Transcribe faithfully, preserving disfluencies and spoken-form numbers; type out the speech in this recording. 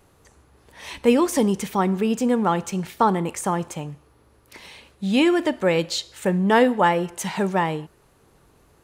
They also need to find reading and writing fun and exciting. You are the bridge from no way to hooray.